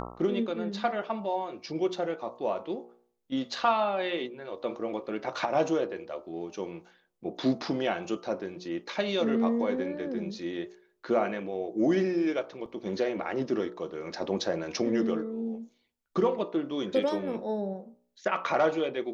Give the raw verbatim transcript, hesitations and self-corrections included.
그러니까는 음. 차를 한번 중고차를 갖고 와도 이 차에 있는 어떤 그런 것들을 다 갈아줘야 된다고. 좀 뭐 부품이 안 좋다든지 타이어를 음. 바꿔야 된다든지 그 안에 뭐 오일 같은 것도 굉장히 많이 들어있거든. 자동차에는 종류별로. 음. 그런 것들도 이제 그러면, 좀 어. 싹 갈아줘야 되고